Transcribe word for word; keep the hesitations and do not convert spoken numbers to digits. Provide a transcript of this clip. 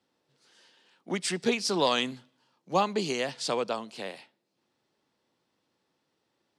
which repeats the line, won't be here, so I don't care.